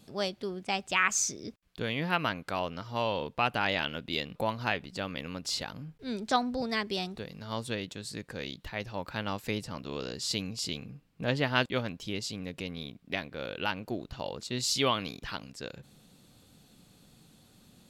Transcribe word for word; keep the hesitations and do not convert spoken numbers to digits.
纬度再加十。对，因为它蛮高，然后巴达雅那边光害比较没那么强，嗯，中部那边对，然后所以就是可以抬头看到非常多的星星，而且它又很贴心的给你两个蓝骨头，就是希望你躺着。